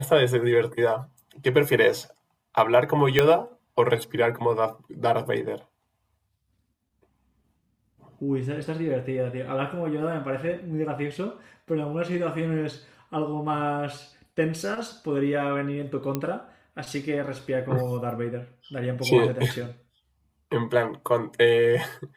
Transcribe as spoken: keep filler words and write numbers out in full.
Esta es divertida. ¿Qué prefieres? ¿Hablar como Yoda o respirar como Darth Darth Vader? Uy, esta, esta es divertida, tío. Hablar como Yoda me parece muy gracioso, pero en algunas situaciones algo más tensas podría venir en tu contra. Así que respira como Darth Vader. Daría un poco Sí, más de tensión. en plan, con, eh,